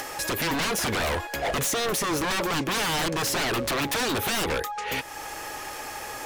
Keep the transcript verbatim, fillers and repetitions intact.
Just a few months ago, it seems his lovely bride decided to return the favor.